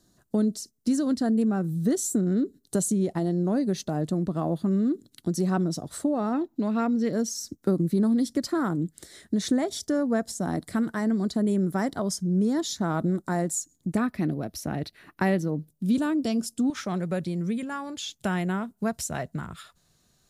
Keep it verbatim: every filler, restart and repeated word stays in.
Und diese Unternehmer wissen, dass sie eine Neugestaltung brauchen und sie haben es auch vor, nur haben sie es irgendwie noch nicht getan. Eine schlechte Website kann einem Unternehmen weitaus mehr schaden als gar keine Website. Also, wie lange denkst du schon über den Relaunch deiner Website nach?